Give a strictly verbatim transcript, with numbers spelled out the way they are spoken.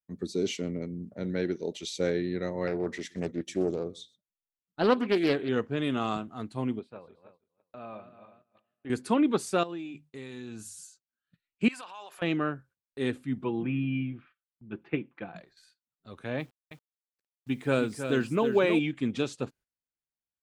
position, and and maybe they'll just say, you know, hey, we're just going to do two of those. I'd love to get your, your opinion on on Tony Boselli, uh, because Tony Boselli is he's a Hall of Famer if you believe the tape guys, okay? Because, because there's no there's way no... you can justify